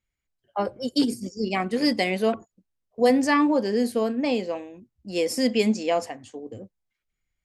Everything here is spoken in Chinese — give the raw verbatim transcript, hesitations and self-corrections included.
哦，意意思是一样，就是等于说文章或者是说内容也是编辑要产出的。